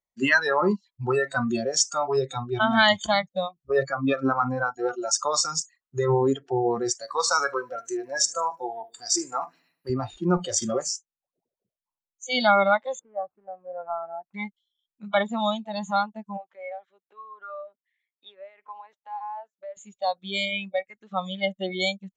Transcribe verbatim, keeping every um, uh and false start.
el día de hoy voy a cambiar esto, voy a cambiar, Ajá, exacto. voy a cambiar la manera de ver las cosas, debo ir por esta cosa, debo invertir en esto, o así, ¿no? Me imagino que así lo ves. Sí, la verdad que sí, así lo miro, la verdad que me parece muy interesante como que ir al futuro y ver cómo estás, ver si estás bien, ver que tu familia esté bien, que